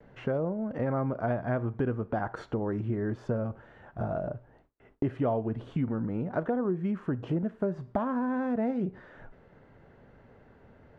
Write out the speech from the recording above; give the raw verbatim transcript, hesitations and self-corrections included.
show, and I'm, I have a bit of a backstory here, so uh, if y'all would humor me, I've got a review for Jennifer's Body.